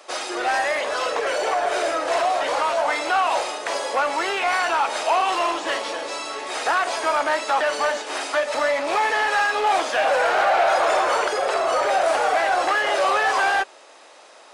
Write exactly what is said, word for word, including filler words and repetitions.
But I ain't. Because we know when we add up all those inches, that's going to make the difference between winning and losing.